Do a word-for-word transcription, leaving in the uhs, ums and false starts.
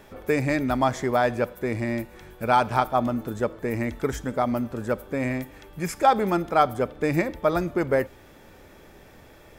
जपते हैं, नमः शिवाय जपते हैं, राधा का मंत्र जपते हैं, कृष्ण का मंत्र जपते हैं, जिसका भी मंत्र आप जपते हैं, पलंग पे बैठ